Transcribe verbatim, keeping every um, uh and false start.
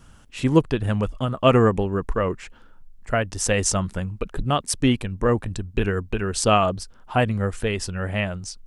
She looked at him with unutterable reproach, tried to say something, but could not speak and broke into bitter, bitter sobs, hiding her face in her hands.